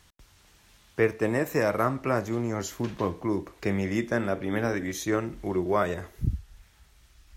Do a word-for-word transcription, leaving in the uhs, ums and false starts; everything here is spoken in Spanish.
Pertenece a Rampla Juniors Fútbol Club, que milita en la Primera División uruguaya.